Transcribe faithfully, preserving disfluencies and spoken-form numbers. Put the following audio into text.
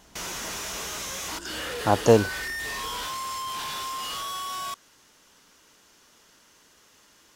Отель.